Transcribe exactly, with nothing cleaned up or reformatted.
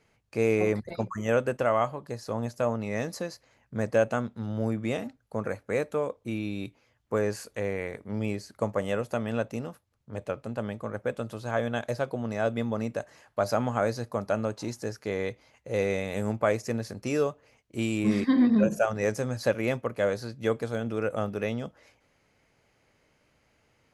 que mis Ok. compañeros de trabajo que son estadounidenses me tratan muy bien, con respeto y pues eh, mis compañeros también latinos me tratan también con respeto. Entonces hay una, esa comunidad bien bonita. Pasamos a veces contando chistes que eh, en un país tiene sentido y los estadounidenses me se ríen porque a veces yo que soy hondure- hondureño